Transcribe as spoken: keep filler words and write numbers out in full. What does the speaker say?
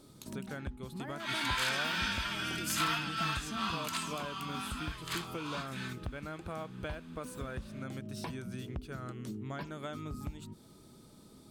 Der kleine Ghost, die Wand nicht mehr. Ich will nicht einen Part schreiben, ist viel zu viel verlangt. Wenn ein paar Bad Bass reichen, damit ich hier siegen kann. Meine Reime sind nicht